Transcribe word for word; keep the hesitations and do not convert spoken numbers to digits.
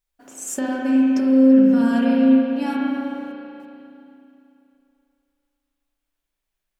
सवितुर्वरेण्यम्